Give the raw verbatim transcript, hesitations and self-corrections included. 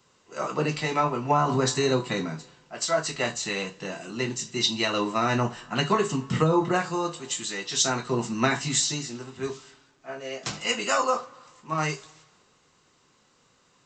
when it came out, when Wild West Hero came out, I tried to get uh, the limited edition yellow vinyl, and I got it from Probe Records, which was uh, just around the corner from Matthew Street in Liverpool. And uh, here we go, look, my